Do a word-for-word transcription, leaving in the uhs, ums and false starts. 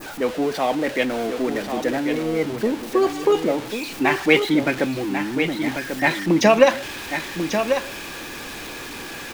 เดี๋ยวกูซ้อมในเปียโนกูเนี่ยกูจะนั่งเล่นปึ๊บปึ๊บปึ๊บแล้วนะเวทีมันจะหมุนนะเวทีมันจะนะมึงชอบเลยนะมึงชอบเลย